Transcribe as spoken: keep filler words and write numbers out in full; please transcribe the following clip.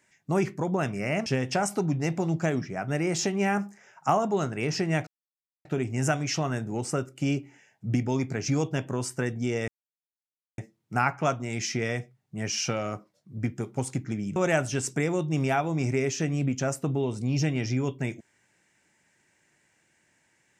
No ich problém je, že často buď neponúkajú žiadne riešenia, alebo len riešenia, ktorých nezamýšľané dôsledky by boli pre životné prostredie nákladnejšie, než by poskytli výhody. Hovoriac, že sprievodným javom ich riešení by často bolo zníženie životnej